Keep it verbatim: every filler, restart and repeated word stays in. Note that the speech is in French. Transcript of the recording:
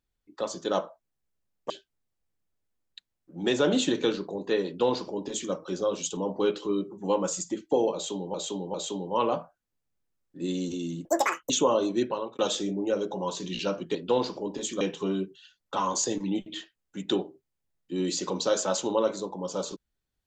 quand c'était la... Mes amis sur lesquels je comptais, dont je comptais sur la présence justement pour, être, pour pouvoir m'assister fort à ce moment, à ce moment, à ce moment-là, les... ils sont arrivés pendant que la cérémonie avait commencé déjà, peut-être, dont je comptais sur être quarante-cinq minutes plus tôt. C'est comme ça, c'est à ce moment-là qu'ils ont commencé à se